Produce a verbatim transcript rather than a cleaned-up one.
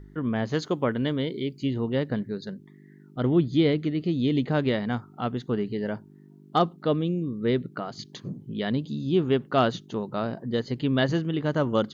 फिर मैसेज को पढ़ने में एक चीज़ हो गया है कन्फ्यूज़न, और वो ये है कि देखिए ये लिखा गया है ना, आप इसको देखिए ज़रा, अपकमिंग वेबकास्ट, यानी कि ये वेबकास्ट जो होगा, जैसे कि मैसेज में लिखा था वर्चुअल